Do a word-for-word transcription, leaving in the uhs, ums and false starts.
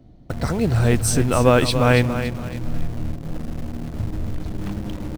Vergangenheit sind, aber ich meine...